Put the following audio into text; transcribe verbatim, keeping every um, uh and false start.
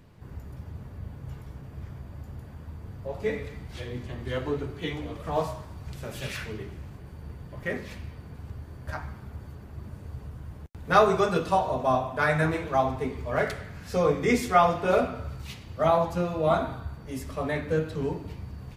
Okay, then you can be able to ping across successfully. Okay, cut. Now we're going to talk about dynamic routing. All right. So in this router, router one is connected to